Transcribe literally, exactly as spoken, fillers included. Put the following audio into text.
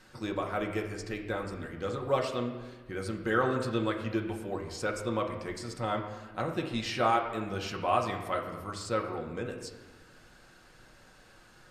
about how to get his takedowns in there. He doesn't rush them. He doesn't barrel into them like he did before. He sets them up. He takes his time. I don't think he shot in the Shahbazyan fight for the first several minutes.